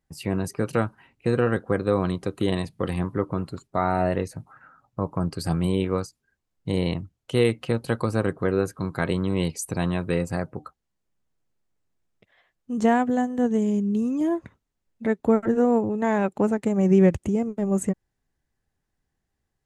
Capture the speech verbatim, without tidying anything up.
mencionas, ¿qué otro, qué otro recuerdo bonito tienes? Por ejemplo, con tus padres o, o con tus amigos. Eh, ¿qué, qué otra cosa recuerdas con cariño y extrañas de esa época? Ya hablando de niña, recuerdo una cosa que me divertía, me emocionaba